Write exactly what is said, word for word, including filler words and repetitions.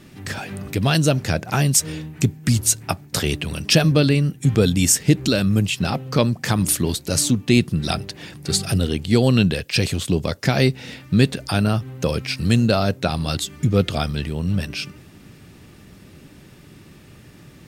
Gemeinsamkeit eins, Gebietsabtretungen. Chamberlain überließ Hitler im Münchner Abkommen kampflos das Sudetenland. Das ist eine Region in der Tschechoslowakei mit einer deutschen Minderheit, damals über drei Millionen Menschen.